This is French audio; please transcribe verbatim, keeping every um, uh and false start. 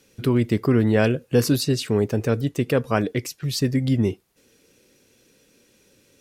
Autorité coloniale, l'association est interdite et Cabral expulsé de Guinée.